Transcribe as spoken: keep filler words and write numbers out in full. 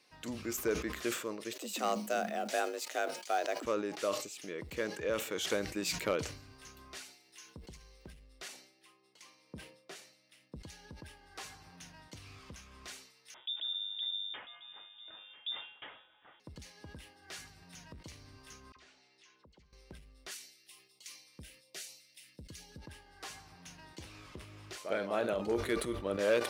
Du bist der Begriff von richtig harter Erbärmlichkeit bei der Quali, dachte ich mir, kennt er Verständlichkeit. Bei meiner Mucke tut mein Head